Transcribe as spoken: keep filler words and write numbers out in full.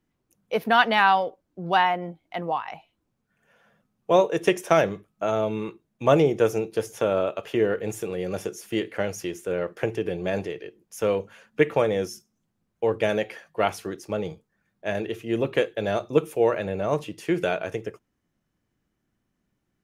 If not now, when and why? Well, it takes time. Um, money doesn't just uh, appear instantly unless it's fiat currencies that are printed and mandated. So Bitcoin is organic grassroots money. And if you look at look for an analogy to that, I think the